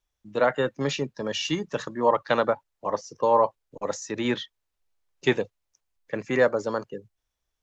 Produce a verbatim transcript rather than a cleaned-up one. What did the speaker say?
الدراع كده تمشي، تمشيه تخبيه ورا الكنبة، ورا الستارة، ورا السرير كده. كان في لعبة زمان كده.